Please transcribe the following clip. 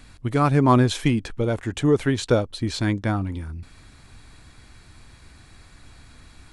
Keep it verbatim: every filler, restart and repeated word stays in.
We got him on his feet, but after two or three steps he sank down again.